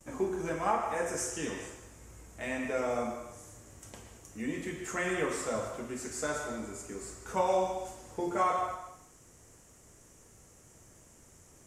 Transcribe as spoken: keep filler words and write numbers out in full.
And hook them up, that's a skill. And uh, you need to train yourself to be successful in the skills. Call, hook up,